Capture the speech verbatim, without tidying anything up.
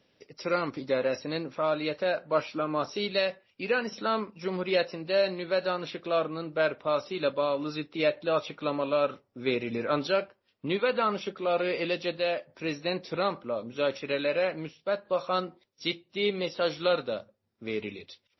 Trump idarəsinin fəaliyyətə başlaması ilə İran İslam Cumhuriyyətində nüvə danışıqlarının bərpası ilə bağlı ziddiyyətli açıqlamalar verilir. Ancaq nüvə danışıqları, eləcə də Prezident Trumpla müzakirələrə müsbət baxan ciddi mesajlar da verilir.